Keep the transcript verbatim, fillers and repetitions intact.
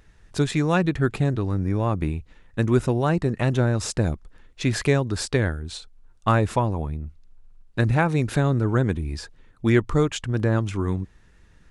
So she lighted her candle in the lobby, and with a light and agile step, she scaled the stairs, I following. And having found the remedies, we approached Madame's room.